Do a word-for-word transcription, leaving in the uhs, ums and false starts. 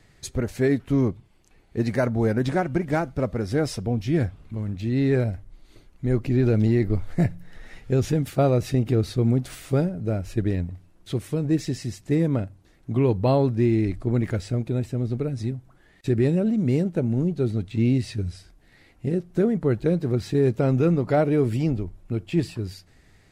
Prefeito Edgar Bueno. Edgar, obrigado pela presença, bom dia. Bom dia, meu querido amigo. Eu sempre falo assim que eu sou muito fã da C B N. Sou fã desse sistema global de comunicação que nós temos no Brasil. A C B N alimenta muito as notícias. É tão importante você estar andando no carro e ouvindo notícias